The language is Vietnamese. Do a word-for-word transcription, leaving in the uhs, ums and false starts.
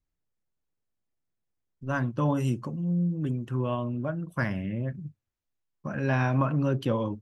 Gia đình tôi thì cũng bình thường, vẫn khỏe, gọi là mọi người kiểu